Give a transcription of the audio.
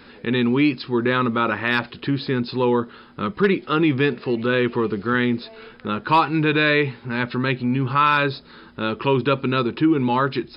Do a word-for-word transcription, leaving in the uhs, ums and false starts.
And then wheats were down about a half to two cents lower. A pretty uneventful day for the grains. Uh, cotton today, after making new highs, uh, closed up another two in March. It's